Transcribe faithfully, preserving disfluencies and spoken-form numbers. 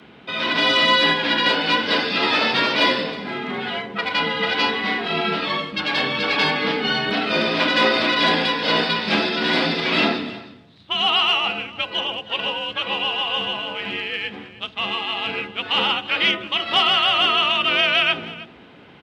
Salve, patria immortale,